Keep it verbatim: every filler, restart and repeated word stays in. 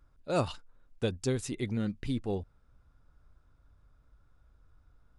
Ugh, the dirty, ignorant people.